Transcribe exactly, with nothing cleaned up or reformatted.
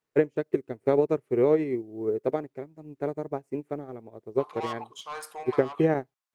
كريم مشكّل كان فيها butter fry وطبعًا الكلام ده من تلات، أربع سنين فأنا على ما أتذكّر آه، ما يعني، كنتش عايز تقوم من وكان على فيها